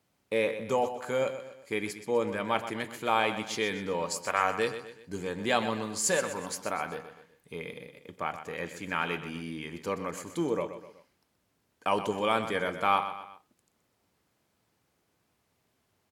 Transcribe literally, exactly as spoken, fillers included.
è Doc che risponde a Marty McFly dicendo strade, dove andiamo non servono strade, e, e parte, è il finale di Ritorno al futuro. Autovolanti in realtà